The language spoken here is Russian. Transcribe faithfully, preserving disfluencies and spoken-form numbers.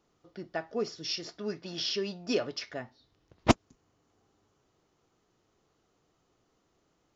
ты такой существует еще и девочка.